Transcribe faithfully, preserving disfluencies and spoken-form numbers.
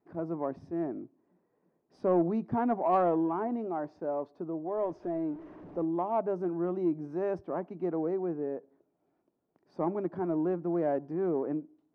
because of our sin. So we kind of are aligning ourselves to the world, saying the law doesn't really exist, or I could get away with it, so I'm going to kind of live the way I do. And